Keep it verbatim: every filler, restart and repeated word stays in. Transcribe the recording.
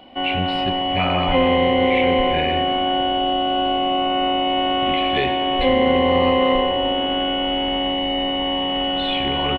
Je ne sais pas où je vais. Il fait tout noir sur le